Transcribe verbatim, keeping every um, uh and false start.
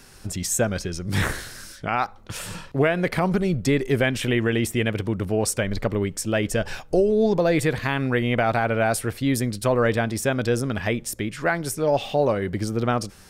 Anti-Semitism. Ah. When the company did eventually release the inevitable divorce statement a couple of weeks later, all the belated hand-wringing about Adidas refusing to tolerate anti-Semitism and hate speech rang just a little hollow because of the amount of